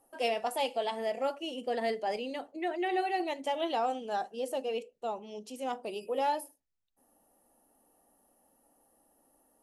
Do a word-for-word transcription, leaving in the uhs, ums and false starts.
Que me pasa que con las de Rocky y con las del Padrino no, no logro engancharles la onda. Y eso que he visto muchísimas películas.